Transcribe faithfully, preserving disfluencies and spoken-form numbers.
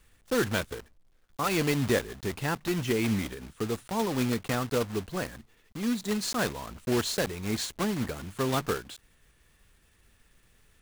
Third method. I am indebted to Captain J. Meaden for the following account of the plan used in Cylon for setting a spring gun for Leopards.